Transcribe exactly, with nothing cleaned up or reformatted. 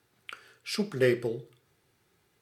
soeplepel